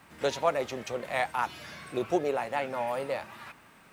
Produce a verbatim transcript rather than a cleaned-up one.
โดยเฉพาะในชุมชนแออัดหรือผู้มีรายได้น้อยเนี่ย